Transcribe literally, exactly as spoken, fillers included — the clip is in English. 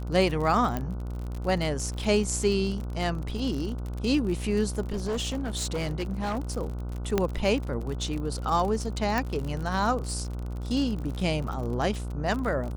Later on, when as K C M P, he refused the position of standing counsel to a paper which he was always attacking in the House. He became a life member of